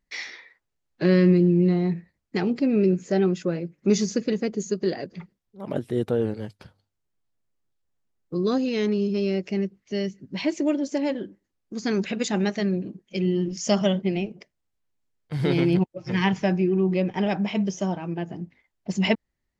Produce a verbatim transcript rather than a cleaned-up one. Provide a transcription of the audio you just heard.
آه من آه لا، ممكن من سنة وشوية، مش الصيف اللي فات، الصيف اللي قبله. عملت ايه طيب هناك؟ والله يعني هي كانت، بحس برضو الساحل. بص انا ما بحبش عامة السهرة هناك. يعني هو انا عارفة بيقولوا جامد، انا بحب السهر عامة، بس بحب